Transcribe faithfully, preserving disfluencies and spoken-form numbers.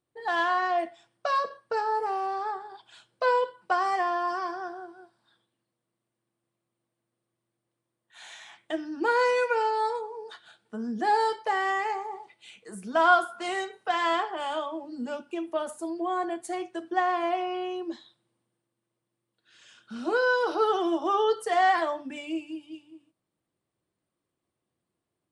Ay, ba-ba-da, ba-ba-da. Am I wrong for love that is lost and found, looking for someone to take the blame? Ooh, tell me.